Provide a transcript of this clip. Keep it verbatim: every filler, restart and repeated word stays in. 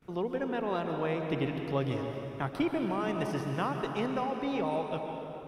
a little bit of metal out of the way to get it to plug in. Now keep in mind, this is not the end-all be-all of